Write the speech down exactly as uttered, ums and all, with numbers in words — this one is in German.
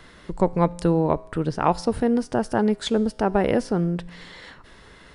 Gucken, ob du, ob du das auch so findest, dass da nichts Schlimmes dabei ist und